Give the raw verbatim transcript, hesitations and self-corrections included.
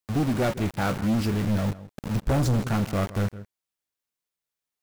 do the gap rehab, usually, you know, depends on the contractor.